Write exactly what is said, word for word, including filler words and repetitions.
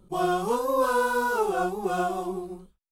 Whoa, whoa, whoa, whoa.